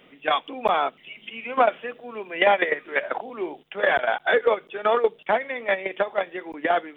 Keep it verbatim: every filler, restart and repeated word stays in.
ဒီကြောင့်သူ့မှာပြည်တွင်းမှာစစ်ကူလို့မရတဲ့အတွက်အခုလို့ထွက်ရတာအဲ့တော့ကျွန်တော်တို့ထိုင်းနိုင်ငံရဲ့ထောက်ခံချက်ကိုရပြီ